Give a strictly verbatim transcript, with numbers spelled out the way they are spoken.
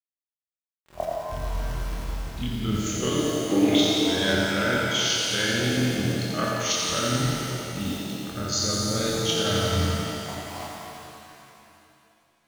Die Bevölkerungsmehrheit stellen mit Abstand die Aserbaidschaner.